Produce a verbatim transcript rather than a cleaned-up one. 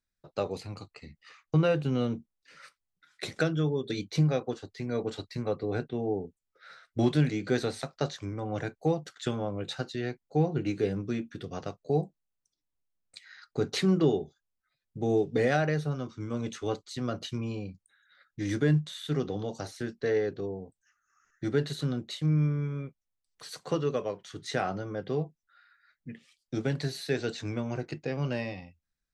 맞다고 생각해. 호날두는 객관적으로도 이 팀 가고 저 팀 가고 저 팀 가도 해도 모든 리그에서 싹 다 증명을 했고 득점왕을 차지했고 리그 엠브이피도 받았고 그 팀도 뭐 메알에서는 분명히 좋았지만 팀이 유벤투스로 넘어갔을 때에도 유벤투스는 팀 스쿼드가 막 좋지 않음에도 유벤투스에서 증명을 했기 때문에